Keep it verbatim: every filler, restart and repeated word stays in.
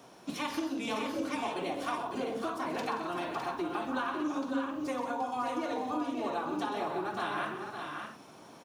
แค่ครึ่งเดียวนี่คือแค่ออกไปแดกข้าวกับเพื่อนก็ใส่หน้ากากอนามัยปกติมากูล้างมือล้างเจลแอลกอฮอล์อะไรที่อะไรกูก็มีหมดอ่ะมึงจะอะไรกับกูนักหนา